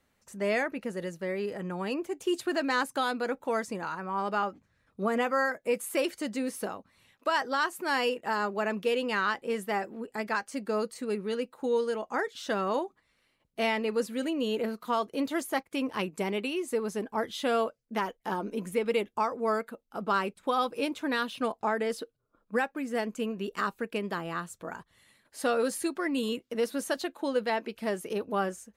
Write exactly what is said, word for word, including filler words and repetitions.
there because it is very annoying to teach with a mask on. But of course, you know, I'm all about whenever it's safe to do so. But last night, uh, what I'm getting at is that we, I got to go to a really cool little art show. And it was really neat. It was called Intersecting Identities. It was an art show that um, exhibited artwork by twelve international artists representing the African diaspora. So it was super neat. This was such a cool event because it was